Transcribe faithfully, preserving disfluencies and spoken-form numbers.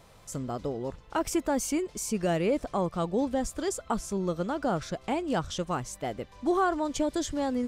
da olur. Oksitosin siqaret, alkoqol və stres asıllığına qarşı ən yaxşı vasitədir. Bu hormon çatışmayan